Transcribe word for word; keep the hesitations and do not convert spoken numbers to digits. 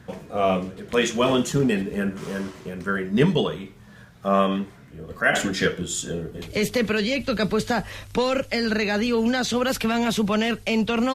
Um, it plays well in tune and, and, and, and very nimbly. Um, you know, the craftsmanship is, uh, is... Este proyecto que apuesta por el regadío, unas obras que van a suponer en torno